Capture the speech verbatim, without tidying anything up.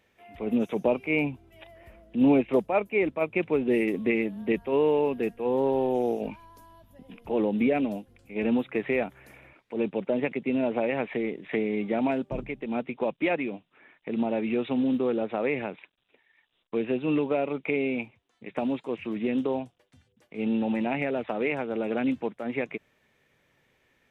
Pues nuestro parque, nuestro parque, el parque pues de, de, de todo, de todo colombiano que queremos que sea, por la importancia que tienen las abejas, se, se llama el Parque Temático Apiario, el maravilloso mundo de las abejas. Pues es un lugar que estamos construyendo en homenaje a las abejas, a la gran importancia que